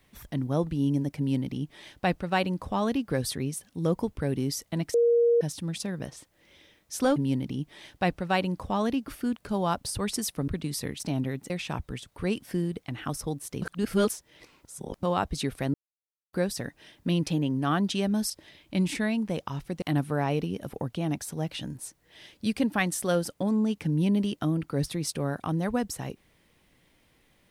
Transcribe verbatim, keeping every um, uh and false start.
and well-being in the community by providing quality groceries, local produce, and ex- customer service. Slow community by providing quality food co-op sources from producers, standards, their shoppers, great food, and household staples. Slow Co-op is your friendly grocer, maintaining non-G M Os, ensuring they offer the, and a variety of organic selections. You can find Slow's only community-owned grocery store on their website.